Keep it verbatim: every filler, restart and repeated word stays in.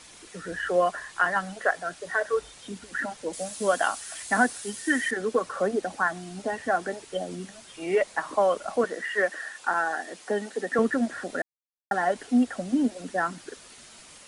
就是说啊，让您转到其他州去居住、生活、工作的。然后其次是，如果可以的话，你应该是要跟呃移民局，然后或者是呃跟这个州政府来批同意您这样子。